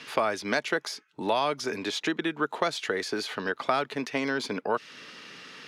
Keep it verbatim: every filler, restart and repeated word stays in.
files, metrics, logs, and distributed request traces from your cloud containers and or